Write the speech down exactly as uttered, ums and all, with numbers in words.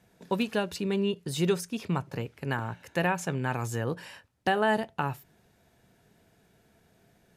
Ovíkal příjmení z židovských matrik, na která jsem narazil, Peler a